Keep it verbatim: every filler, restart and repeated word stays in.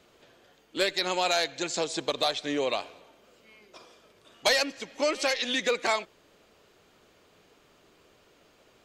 लेकिन हमारा एक जलसा उससे बर्दाश्त नहीं हो रहा। भाई हम कौन सा इलीगल काम